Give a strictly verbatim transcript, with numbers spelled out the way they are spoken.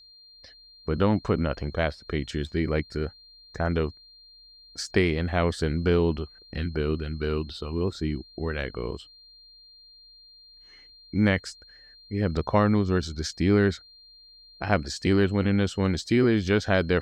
But don't put nothing past the Patriots. They like to kind of stay in-house and build and build and build. So we'll see where that goes. Next, we have the Cardinals versus the Steelers. I have the Steelers winning this one. The Steelers just had their